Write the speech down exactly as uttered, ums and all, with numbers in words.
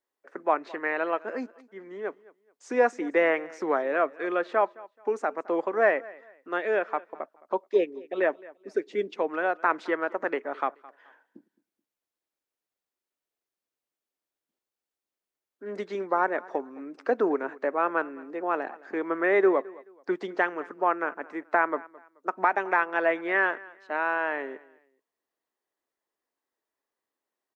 ฟุตบอลใช่ไหมแล้วเราก็เอ้ยทีมนี้แบบเสื้อสีแดงสวยแล้วแบบเออเราชอบผู้สาประตูเขาด้วยนอยเออร์ครับเขาแบบเขาเก่งก็เลยแบบรู้สึกชื่นชมแล้วก็ตามเชียร์มาตั้งแต่เด็กแล้วครับอืมจริงๆบาสเนี่ยผมก็ดูนะแต่ว่ามันเรียกว่าอะไรคือมันไม่ได้ดูแบบดูจริงจังเหมือนฟุตบอลน่ะอาจจะติดตามแบบนักบาสดังๆอะไรเงี้ยใช่